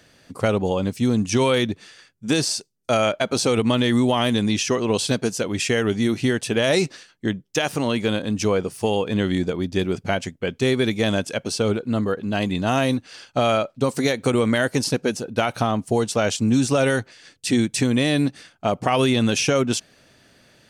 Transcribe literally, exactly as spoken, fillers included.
Incredible. And if you enjoyed this uh, episode of Monday Rewind and these short little snippets that we shared with you here today, you're definitely going to enjoy the full interview that we did with Patrick Bet-David. Again, that's episode number ninety-nine. Uh, don't forget, go to americansnippets.com forward slash newsletter to tune in. Uh, probably in the show description.